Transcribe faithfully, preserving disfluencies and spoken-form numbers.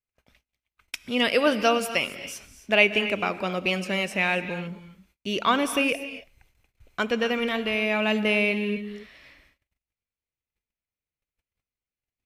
you know, it was those things that I think about cuando pienso en ese álbum. Y honestly, antes de terminar de hablar de él,